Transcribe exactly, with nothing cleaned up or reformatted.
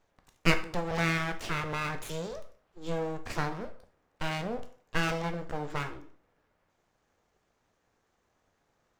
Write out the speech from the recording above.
Abdullah Tamardi, Yu Kong, and Alan Bovan.